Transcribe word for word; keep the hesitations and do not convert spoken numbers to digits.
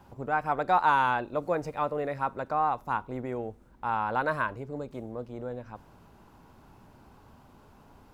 ขอบคุณมากครับแล้วก็รบกวนเช็คเอาท์ตรงนี้นะครับแล้วก็ฝากรีวิวร้านอาหารที่เพิ่งไปกินเมื่อกี้ด้วยนะครับ